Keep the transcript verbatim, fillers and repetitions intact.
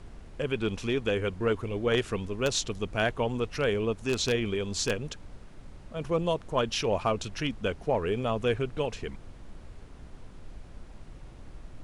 Evidently they had broken away from the rest of the pack on the trail of this alien scent, and were not quite sure how to treat their quarry now they had got him.